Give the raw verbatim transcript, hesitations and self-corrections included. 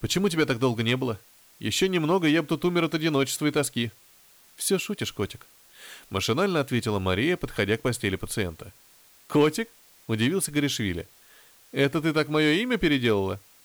Почему тебя так долго не было? Еще немного, я бы тут умер от одиночества и тоски. Все шутишь, котик. Машинально ответила Мария, подходя к постели пациента. Котик? Удивился Горишвили. Это ты так мое имя переделала?